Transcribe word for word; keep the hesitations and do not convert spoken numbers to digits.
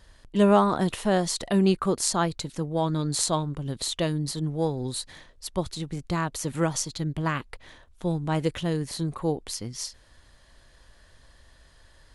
Laurent at first only caught sight of the wan ensemble of stones and walls, spotted with dabs of russet and black, formed by the clothes and corpses.